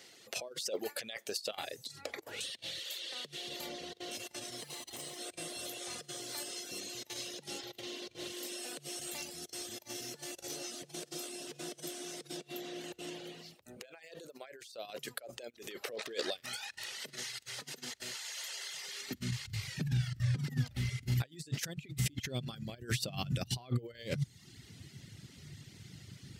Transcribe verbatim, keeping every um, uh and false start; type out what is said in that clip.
parts that will connect the sides. Then I head to the miter saw to cut them to the appropriate length. I use the trenching feature on my miter saw to hog away